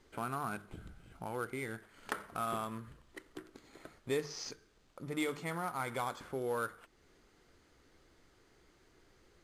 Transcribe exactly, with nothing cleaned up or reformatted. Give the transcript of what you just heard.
why not? While we're here. Um, this video camera I got for